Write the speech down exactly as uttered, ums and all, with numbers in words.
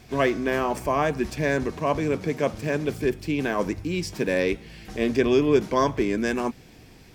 right now, five to ten, but probably going to pick up ten to fifteen out of the east today and get a little bit bumpy. And then on